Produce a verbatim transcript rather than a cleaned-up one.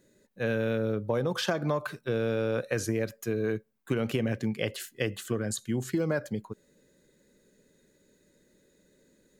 bajnokságnak, ezért külön kiemeltünk egy, egy Florence Pugh filmet, mikor